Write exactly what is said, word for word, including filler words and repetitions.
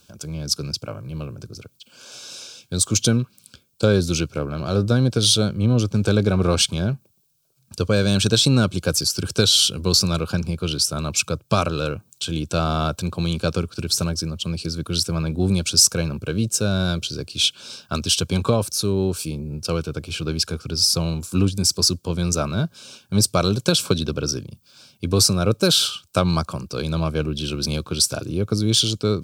A to nie jest zgodne z prawem, nie możemy tego zrobić. W związku z czym to jest duży problem, ale dodajmy też, że mimo, że ten Telegram rośnie, to pojawiają się też inne aplikacje, z których też Bolsonaro chętnie korzysta, na przykład Parler, czyli ta, ten komunikator, który w Stanach Zjednoczonych jest wykorzystywany głównie przez skrajną prawicę, przez jakichś antyszczepionkowców i całe te takie środowiska, które są w luźny sposób powiązane. A więc Parler też wchodzi do Brazylii. I Bolsonaro też tam ma konto i namawia ludzi, żeby z niego korzystali. I okazuje się, że to